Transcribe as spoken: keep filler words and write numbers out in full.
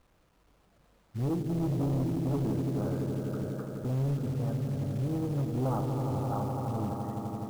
Maybe these literature could explain against the meaning of love without hate.